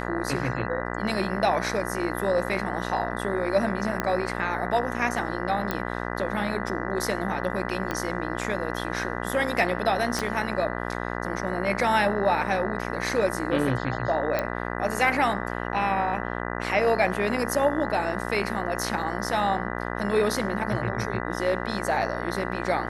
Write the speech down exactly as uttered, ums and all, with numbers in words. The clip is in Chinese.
图其实那个引导设计做得非常的好，就是有一个很明显的高低差，然后包括他想引导你走上一个主路线的话，都会给你一些明确的提示，虽然你感觉不到，但其实他那个怎么说呢，那些障碍物啊还有物体的设计都非常到位，然后再加上啊、呃、还有感觉那个交互感非常的强，像很多游戏里面它可能都是有一些币在的，有一些币障，